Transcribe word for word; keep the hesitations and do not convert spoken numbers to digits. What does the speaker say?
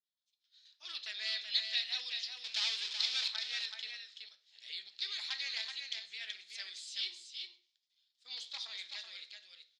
قولوا تمام. نبدا الاول نشوف انت عاوز القيمه الحاليه للكيمياء. القيمه الحاليه لهذه الكمبياله بتساوي السين في مستخرج الجدول الجدول